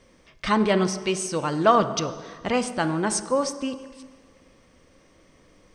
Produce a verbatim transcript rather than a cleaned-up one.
Cambiano spesso alloggio, restano nascosti